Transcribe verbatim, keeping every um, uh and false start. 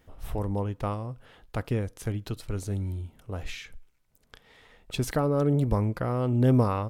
formalita, tak je celý to tvrzení lež. Česká národní banka nemá